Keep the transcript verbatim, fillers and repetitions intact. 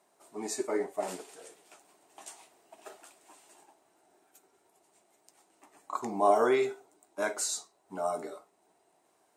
Let me see if I can find the pig. Kumari X Naga.